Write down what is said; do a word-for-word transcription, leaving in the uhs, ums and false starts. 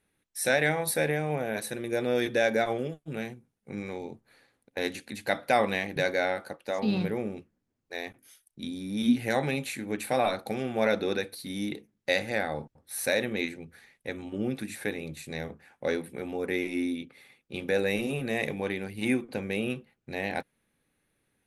Sério, sério, é, se eu não me engano, é o I D H um, né? No, é, de, de capital, né? I D H capital Sim. número um, né? E realmente, vou te falar, como morador daqui, é real. Sério mesmo. É muito diferente, né? Ó, eu, eu morei em Belém, né? Eu morei no Rio também, né?